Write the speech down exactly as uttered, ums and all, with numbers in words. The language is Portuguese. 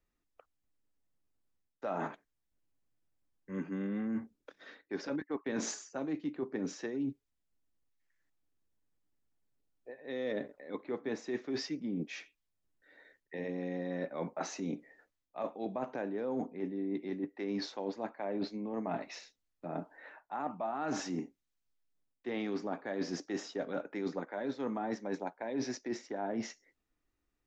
Tá. Uhum. Eu sabe o que eu penso, sabe aqui que eu pensei? É, é, o que eu pensei foi o seguinte, é, assim, a- o batalhão ele, ele tem só os lacaios normais, tá? A base tem os lacaios especiais, tem os lacaios normais, mas lacaios especiais